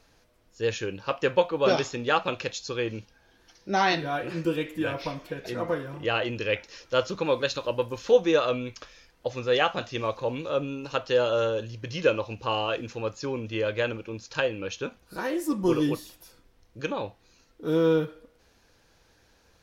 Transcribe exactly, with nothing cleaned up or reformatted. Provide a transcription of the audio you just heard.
Sehr schön. Habt ihr Bock, über ja. ein bisschen Japan-Catch zu reden? Nein. Ja, indirekt Japan-Catch, in, aber ja. Ja, indirekt. Dazu kommen wir gleich noch. Aber bevor wir ähm, auf unser Japan-Thema kommen, ähm, hat der äh, liebe Dieter noch ein paar Informationen, die er gerne mit uns teilen möchte. Reisebericht. Oder, oder, genau. Äh,